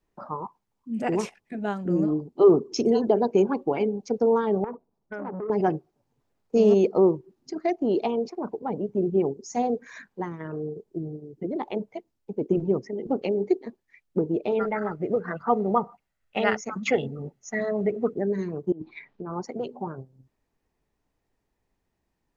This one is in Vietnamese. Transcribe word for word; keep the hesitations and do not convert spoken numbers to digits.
khó. Dạ, đúng không? Vâng, đúng rồi. Ừ, chị nghĩ đó là kế hoạch của em trong tương lai đúng không? Chắc là tương lai gần. Thì ừ, trước hết thì em chắc là cũng phải đi tìm hiểu xem là um, thứ nhất là em thích, em phải tìm hiểu xem lĩnh vực em thích đã. Bởi vì em đang làm lĩnh vực hàng không đúng không? Em dạ. sẽ chuyển sang lĩnh vực ngân hàng thì nó sẽ bị khoảng